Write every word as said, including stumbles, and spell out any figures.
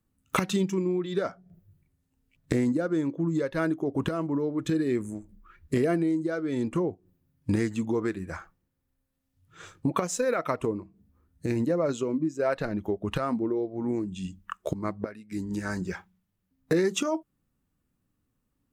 Kati ntunuulira. Enjaba enkulu yatandika okutambula obutereevu era n'enjaba ento n'egigoberera. Mu kaseera katono enjaba zombi zaatandika okutambula obulungi ku mabbali g'ennyanja. Ekyo